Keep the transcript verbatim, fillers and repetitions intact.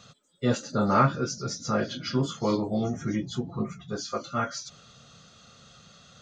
Erst danach ist es Zeit, Schlussfolgerungen für die Zukunft des Vertrags zu ziehen.